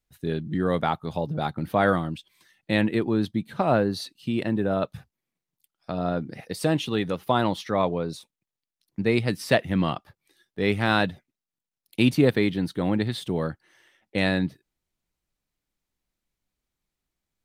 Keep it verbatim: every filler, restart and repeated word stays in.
the Bureau of Alcohol, Tobacco, and Firearms. And it was because he ended up, uh, essentially the final straw was they had set him up. They had A T F agents go into his store, and